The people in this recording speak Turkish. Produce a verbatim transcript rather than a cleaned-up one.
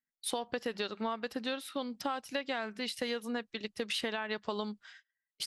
Sohbet ediyorduk, muhabbet ediyoruz. Konu tatile geldi. İşte yazın hep birlikte bir şeyler yapalım.